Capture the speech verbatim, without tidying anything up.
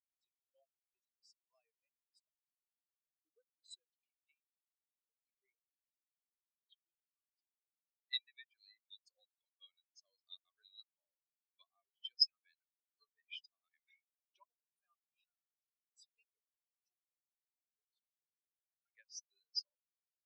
using non-business biomedical stuff. But when research came deep, what we realised was we can't. Individually, once all the components, I was I, I really liked them all, but I was just having a rubbish time. Jonathan found it hard to speak about the problem on Wall Street. I guess the sort of